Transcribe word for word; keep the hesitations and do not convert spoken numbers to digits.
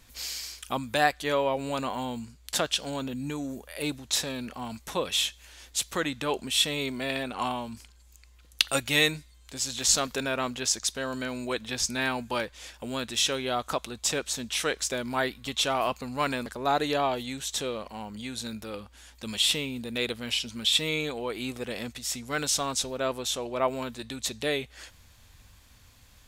I'm back, yo. I wanna um touch on the new Ableton um Push. It's a pretty dope machine, man. Um, again, this is just something that I'm just experimenting with just now, but I wanted to show y'all a couple of tips and tricks that might get y'all up and running. Like a lot of y'all are used to um using the the machine, the Native Instruments machine, or either the M P C Renaissance or whatever. So what I wanted to do today